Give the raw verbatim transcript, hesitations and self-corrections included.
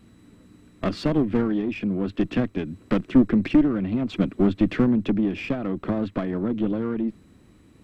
A subtle variation was detected, but through computer enhancement was determined to be a shadow caused by irregularities